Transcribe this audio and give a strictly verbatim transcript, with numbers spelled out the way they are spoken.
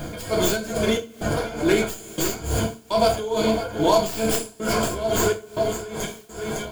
duzentos e trinta, leite, nova torre, novos centros.